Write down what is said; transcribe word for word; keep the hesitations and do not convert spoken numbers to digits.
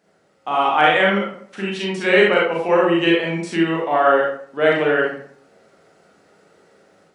Uh, I am preaching today, but before we get into our regular